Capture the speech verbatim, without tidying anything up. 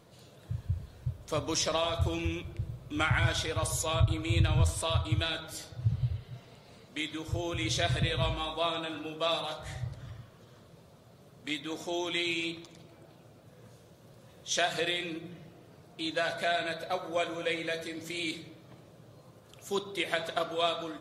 فبشراكم معاشر الصائمين والصائمات بدخول شهر رمضان المبارك، بدخول شهر إذا كانت أول ليلة فيه فتحت أبواب